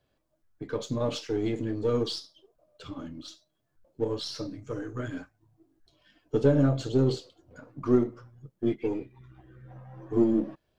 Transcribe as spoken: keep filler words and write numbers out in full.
because mastery, even in those times, was something very rare. But then out of those group of people who